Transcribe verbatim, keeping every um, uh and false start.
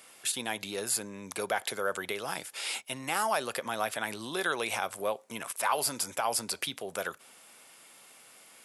interesting ideas and go back to their everyday life. And now I look at my life and I literally have, well, you know, thousands and thousands of people that are